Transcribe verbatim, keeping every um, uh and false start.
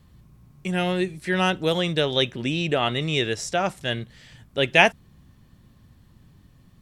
you know, if you're not willing to like lead on any of this stuff, then like that